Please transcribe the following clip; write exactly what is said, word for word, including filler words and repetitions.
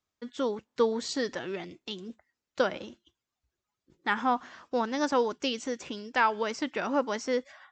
住都市的原因。对，然后我那个时候我第一次听到，我也是觉得会不会是